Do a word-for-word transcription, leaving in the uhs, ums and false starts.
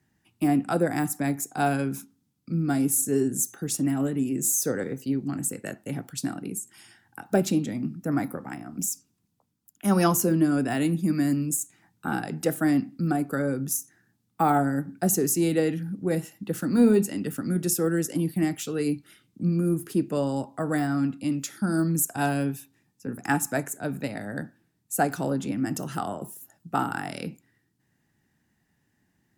and other aspects of mice's personalities, sort of, if you want to say that they have personalities, uh, by changing their microbiomes. And we also know that in humans, uh, different microbes are associated with different moods and different mood disorders, and you can actually move people around in terms of sort of aspects of their psychology and mental health by